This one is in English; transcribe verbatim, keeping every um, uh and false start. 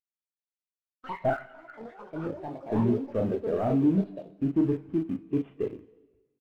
The move from the surroundings into the city each day.